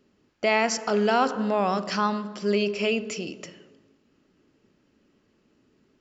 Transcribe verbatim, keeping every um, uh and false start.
That's a lot more complicated.